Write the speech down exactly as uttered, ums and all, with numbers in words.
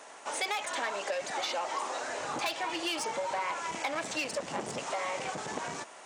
So next time you go to the shop, take a reusable bag and refuse a plastic bag.